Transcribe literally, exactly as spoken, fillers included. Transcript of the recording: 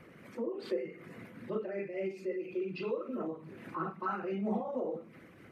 Forse potrebbe essere che il giorno appare nuovo